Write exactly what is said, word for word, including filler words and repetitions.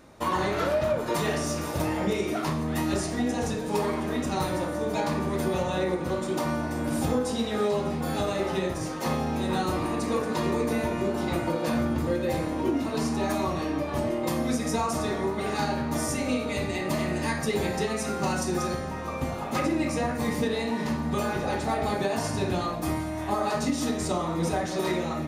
I, yes, me. I screen tested for it three times. I flew back and forth to L A with a bunch of fourteen-year-old L A kids, and um, I had to go through the boy band boot camp with them, where they cut us down, and it was exhausting, where we had singing and, and, and acting and dancing classes. And I didn't exactly fit in, but I, I tried my best, and um, our audition song was actually um,